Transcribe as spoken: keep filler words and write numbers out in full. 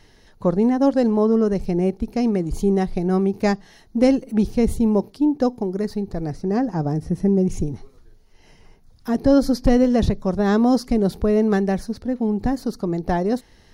coordinador del módulo de Genética y Medicina Genómica del vigésimo quinto Congreso Internacional Avances en Medicina. A todos ustedes les recordamos que nos pueden mandar sus preguntas, sus comentarios